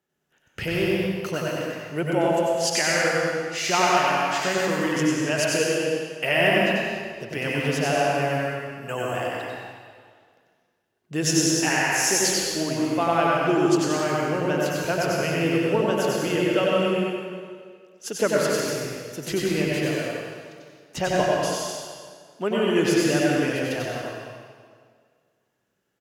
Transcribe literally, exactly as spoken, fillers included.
Pin, click, rip off, scour, shot out, straight for reasons invested, and the band we just had out there, Nomad. This is at six forty-five Lewis Drive, Warminster, Pennsylvania, the Warminster B M W, September sixteenth. It's a two p.m. show. Ten bucks. When do you do sit down and for ten bucks?